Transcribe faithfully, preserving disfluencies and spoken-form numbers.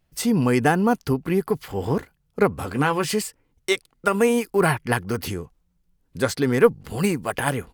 छिः मैदानमा थुप्रिएको फोहोर र भग्नावशेष एकदमै उराठ लाग्दो थियो जसले मेरो भुँडी बटार्यो।